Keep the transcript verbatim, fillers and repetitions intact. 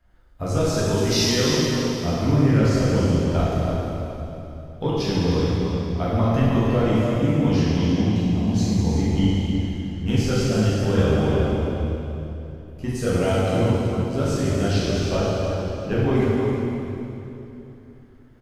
A zase odišiel a druhý raz sa modlil takto: Otče môj, ak ma tento kalich nemôže minúť a musím ho vypiť, nech sa stane tvoja vôľa. Keď sa vrátil, zase ich našiel spať, lebo ich